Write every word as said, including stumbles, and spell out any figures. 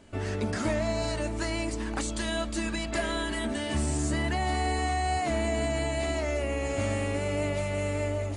And greater things are still to be done in this city.